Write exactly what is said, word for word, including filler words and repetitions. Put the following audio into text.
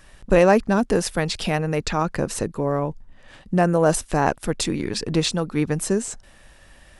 But I like not those French cannon they talk of, said Goro, none the less fat for two years' additional grievances.